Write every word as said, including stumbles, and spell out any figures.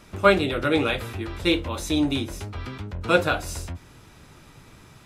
Point in your driving life you've played or seen these. Hertas,